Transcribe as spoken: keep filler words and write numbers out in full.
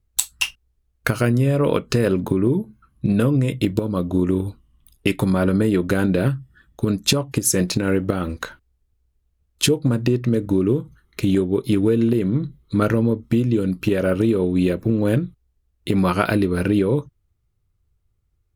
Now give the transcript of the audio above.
Kakanyero Hotel Gulu nonge i boma Gulu i kumalo me Uganda kun cok ki Centenary Bank. Cuk madit me Gulu kiyubo i wel lim maromo bilion piero aryo wi abungwen i mwaka alip aryo